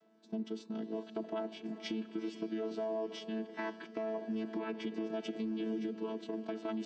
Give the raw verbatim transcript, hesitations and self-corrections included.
Współczesnego, kto płaci? Ci, którzy studiują zaocznie. A kto nie płaci, to znaczy inni ludzie płacą. Tak zwani